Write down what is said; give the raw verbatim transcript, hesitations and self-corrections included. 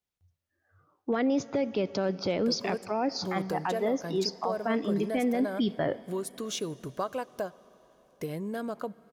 One is the ghetto-Jews तकत approach and the भोंवतणच्या other लोकांची is porवां often independent people. वस्तू शेवटुपाक लागता तेन्ना म्हाका